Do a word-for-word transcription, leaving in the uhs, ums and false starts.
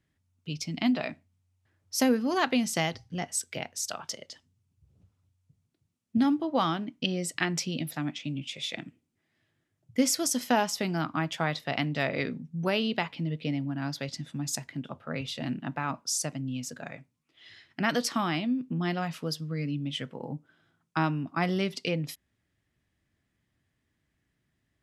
beaten endo. So with all that being said, let's get started. Number one is anti-inflammatory nutrition. This was the first thing that I tried for endo way back in the beginning when I was waiting for my second operation about seven years ago. And at the time, my life was really miserable. Um, I lived in